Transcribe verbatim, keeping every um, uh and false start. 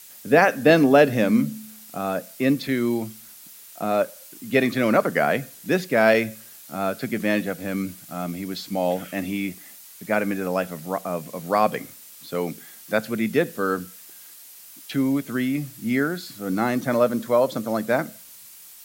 That then led him uh, into uh, getting to know another guy. This guy uh, took advantage of him. Um, he was small, and he got him into the life of, of, of robbing. So that's what he did for two, three years, so nine, ten, eleven, twelve, something like that.